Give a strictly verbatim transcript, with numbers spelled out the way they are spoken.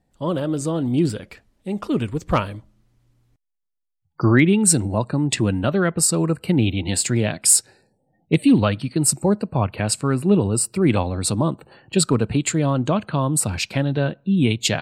on Amazon Music, included with Prime. Greetings and welcome to another episode of Canadian History X. If you like, you can support the podcast for as little as three dollars a month. Just go to patreon.com slash CanadaEHX.